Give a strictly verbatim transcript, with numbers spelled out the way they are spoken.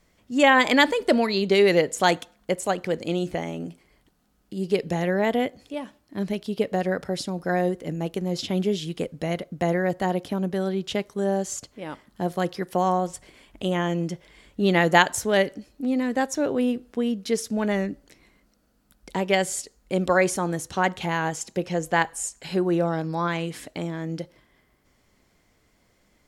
Yeah, and I think the more you do it, it's like it's like with anything, you get better at it. Yeah. I think you get better at personal growth and making those changes. You get bet- better at that accountability checklist yeah. of like your flaws. And, you know, that's what, you know, that's what we, we just want to, I guess, embrace on this podcast, because that's who we are in life. And